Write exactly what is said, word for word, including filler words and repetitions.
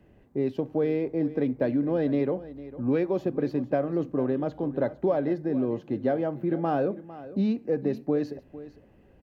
Eso fue el treinta y uno de enero, luego se presentaron los problemas contractuales de los que ya habían firmado y eh, después